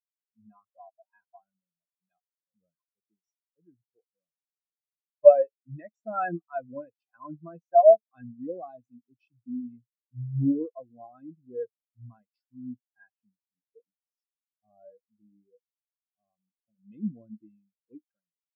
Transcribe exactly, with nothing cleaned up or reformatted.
knocked off a half Ironman like nothing. Right. Which is, it is a cool feeling. But next time I want to challenge myself, I'm realizing it should be more aligned with my true passion in fitness. Uh, the um, main one being weight training.